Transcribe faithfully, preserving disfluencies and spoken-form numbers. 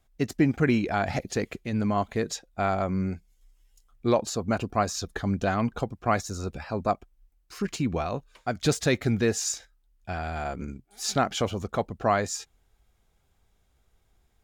it's been pretty uh, hectic in the market. Um, lots of metal prices have come down. Copper prices have held up pretty well. I've just taken this um, snapshot of the copper price.